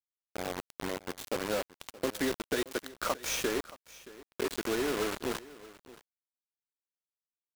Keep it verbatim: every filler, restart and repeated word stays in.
Don't forget to take the cup shape, basically, or